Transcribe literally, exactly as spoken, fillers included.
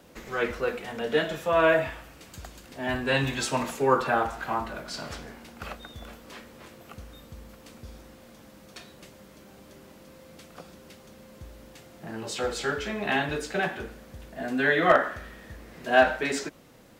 Right click and identify, and then you just want to four tap the contact sensor. And it'll start searching, and it's connected. And there you are. That basically